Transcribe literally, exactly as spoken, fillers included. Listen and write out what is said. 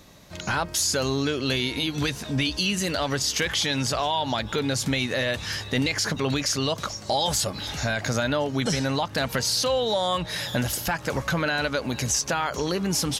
Absolutely. With the easing of restrictions, oh my goodness me, uh, the next couple of weeks look awesome, because uh, I know we've been in lockdown for so long, and the fact that we're coming out of it and we can start living some